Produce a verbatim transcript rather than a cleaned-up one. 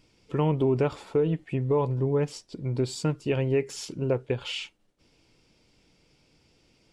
Plan d'eau d'Arfeuil puis borde l'ouest de Saint-Yrieix-la-Perche.